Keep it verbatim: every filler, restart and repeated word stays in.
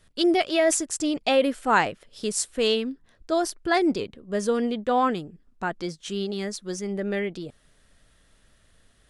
In the year sixteen eighty-five, his fame, though splendid, was only dawning, but his genius was in the meridian.